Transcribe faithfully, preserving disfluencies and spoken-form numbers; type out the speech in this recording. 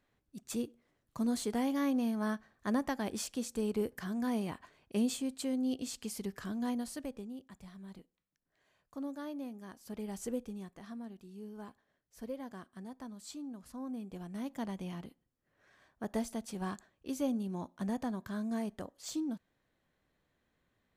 いち、この主題概念はあなたが意識している考えや演習中に意識する考えのすべてに当てはまる。この概念がそれらすべてに当てはまる理由は、それらがあなたの真の想念ではないからである。私たちは以前にもあなたの考えと真の